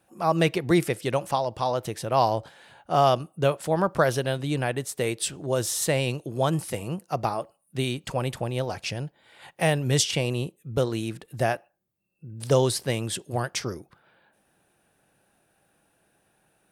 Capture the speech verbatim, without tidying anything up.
I'll make it brief if you don't follow politics at all. Um, the former president of the United States was saying one thing about the twenty twenty election, and Miz Cheney believed that those things weren't true.